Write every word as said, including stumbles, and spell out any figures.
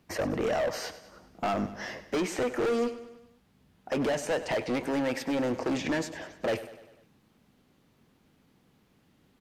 somebody else. Um, basically, I guess that technically makes me an inclusionist, but I